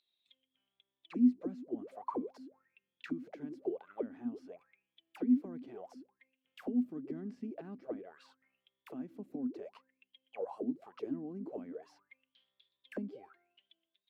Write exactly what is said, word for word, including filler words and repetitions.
Please press one for quotes, two for transport and warehousing, three for accounts, four for Guernsey Outriders, five for Fortec, or hold for general inquiries. Thank you.